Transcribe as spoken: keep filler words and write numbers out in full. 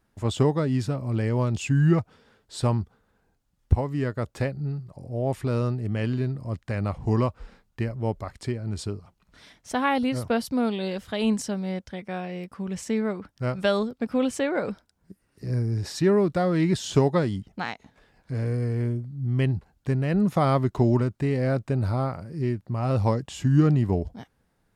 får sukker i sig og laver en syre, som påvirker tanden, overfladen, emaljen og danner huller der, hvor bakterierne sidder. Så har jeg lige et ja. spørgsmål fra en, som uh, drikker uh, Cola Zero. Ja. Hvad med Cola Zero? Uh, Zero, der er jo ikke sukker i. Nej. Uh, men den anden fare ved cola, det er, at den har et meget højt syreniveau. Ja.